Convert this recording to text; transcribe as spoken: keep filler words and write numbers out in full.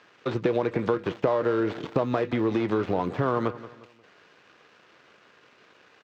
that they want to convert to starters. Some might be relievers long term.